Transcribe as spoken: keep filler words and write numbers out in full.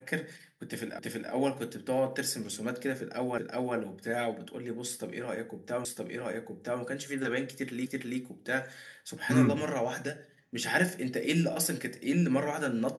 فاكر كنت في الأ- كنت في الاول كنت بتقعد ترسم رسومات كده في الاول الاول وبتاع، وبتقول لي بص طب ايه رايك وبتاع، بص طب ايه رايك وبتاع، وما كانش في زباين كتير ليك كتير ليك وبتاع. سبحان الله، امم. مره واحده مش عارف انت ايه اللي اصلا كانت ايه اللي مره واحده النط